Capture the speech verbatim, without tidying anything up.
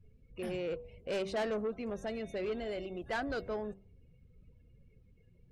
que eh, ya en los últimos años se viene delimitando todo un